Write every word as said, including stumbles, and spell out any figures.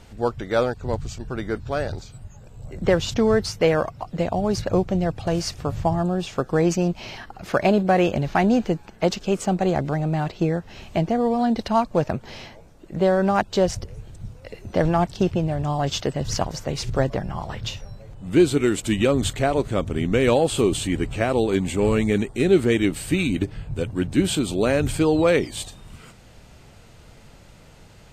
work together and come up with some pretty good plans. They're stewards. They are. They always open their place for farmers, for grazing, for anybody. And if I need to educate somebody, I bring them out here, and they were willing to talk with them. They're not just. They're not keeping their knowledge to themselves. They spread their knowledge. Visitors to Young's Cattle Company may also see the cattle enjoying an innovative feed that reduces landfill waste.